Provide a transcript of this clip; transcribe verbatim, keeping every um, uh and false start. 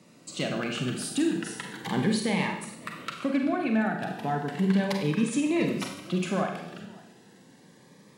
generation of students understands. For Good Morning America, Barbara Pinto, A B C News, Detroit.